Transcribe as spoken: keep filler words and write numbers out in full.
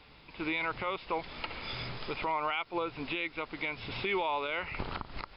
to the Intercoastal. We're throwing Rapalas and jigs up against the seawall there.